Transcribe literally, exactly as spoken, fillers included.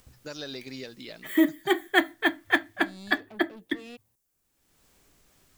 darle alegría al día, ¿no? Sí, okey.